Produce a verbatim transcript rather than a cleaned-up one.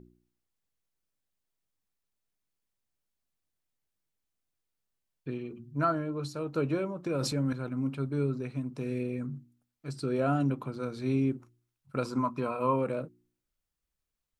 Sí, no, a mí me gusta todo. Yo de motivación me salen muchos videos de gente estudiando, cosas así, frases motivadoras.